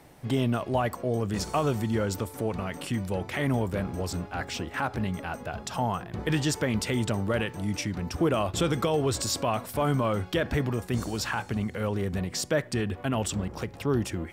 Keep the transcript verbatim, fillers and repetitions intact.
Again, like all of his other videos, the Fortnite Cube Volcano event wasn't actually happening at that time. It had just been teased on Reddit, YouTube, and Twitter, so the goal was to spark FOMO, get people to think it was happening earlier than expected, and ultimately click through to